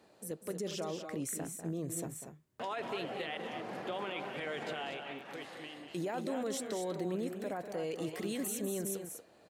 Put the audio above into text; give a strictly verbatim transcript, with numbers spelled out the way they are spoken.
поддержал Криса Минса. Я думаю, что Доминик Перротте и Крис Минс